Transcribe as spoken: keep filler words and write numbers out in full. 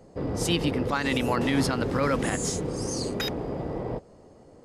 See if you can find any more news on the Protopets.